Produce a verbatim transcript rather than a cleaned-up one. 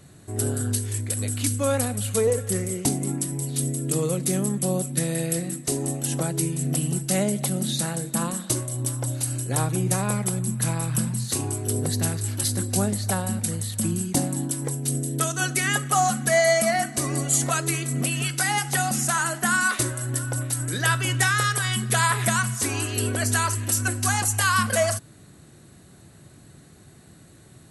Que en equipo éramos fuertes, todo el tiempo te busco a ti, mi pecho salta, la vida no encaja si tú no estás, hasta cuesta respirar. Todo el tiempo te busco a ti, mi pecho salta, la vida no encaja si no estás, hasta cuesta respirar.